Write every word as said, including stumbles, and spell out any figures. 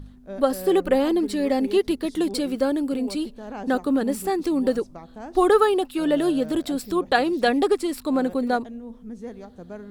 బస్సులో ప్రయాణం చేయడానికి టికెట్లు ఇచ్చే విధానం గురించి నాకు మనశ్శాంతి ఉండదు. పొడవైన క్యూలలో ఎదురుచూస్తూ టైం దండగ చేసుకోమనుకుందాం.